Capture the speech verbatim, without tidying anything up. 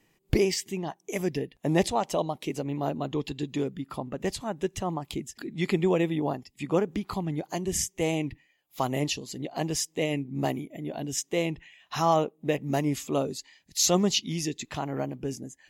best thing I ever did. And that's why I tell my kids, I mean, my, my daughter did do a B Com, but that's why I did tell my kids, you can do whatever you want. If you got a B Com and you understand financials and you understand money and you understand how that money flows, it's so much easier to kind of run a business.